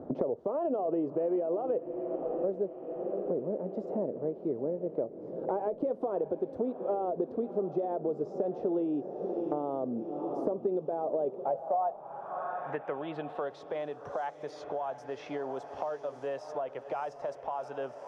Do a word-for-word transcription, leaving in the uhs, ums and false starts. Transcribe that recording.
I'm trouble finding all these, baby. I love it. Where's the... Wait, where, I just had it right here. Where did it go? I, I can't find it, but the tweet uh, the tweet from Jab was essentially um, something about, like, I thought that the reason for expanded practice squads this year was part of this, like, if guys test positive,